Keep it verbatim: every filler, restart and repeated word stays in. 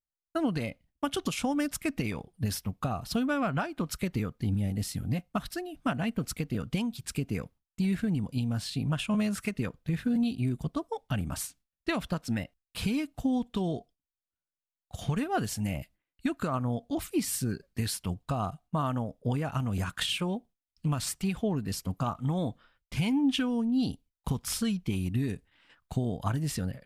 なので、まあ、ちょっと照明つけてよですとか、そういう場合はライトつけてよって意味合いですよね。まあ、普通に、まあ、ライトつけてよ、電気つけてよっていうふうにも言いますし、まあ、照明つけてよというふうに言うこともあります。では二つ目、蛍光灯。これはですね、よくあの、オフィスですとか、まあ、あの、親、あの、役所、まあ、シティホールですとかの天井にこうついている、こう、あれですよね、